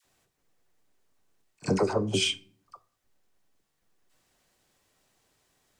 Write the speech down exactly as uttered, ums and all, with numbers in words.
انت تحبش